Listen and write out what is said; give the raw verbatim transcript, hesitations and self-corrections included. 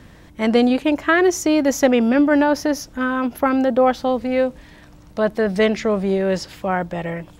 And then you can kind of see the semimembranosus um, from the dorsal view, but the ventral view is far better.